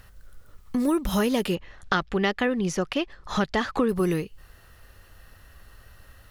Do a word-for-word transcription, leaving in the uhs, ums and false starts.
মোৰ ভয় লাগে আপোনাক আৰু নিজকে হতাশ কৰিবলৈ।